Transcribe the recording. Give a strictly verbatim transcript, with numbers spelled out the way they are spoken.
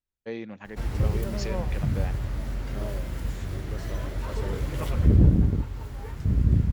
باين والحاجات دي كلها وإيه النسيان والكلام ده يعني. اه، بس للأسف حصل.